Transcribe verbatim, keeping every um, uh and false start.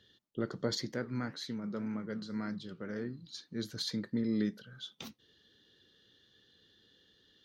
La capacitat màxima d'emmagatzematge per a ells és de cinc mil litres.